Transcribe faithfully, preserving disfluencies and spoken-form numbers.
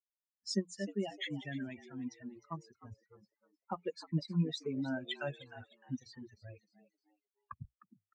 Since every action generates unintended consequences, publics continuously emerge, overlap, and disintegrate.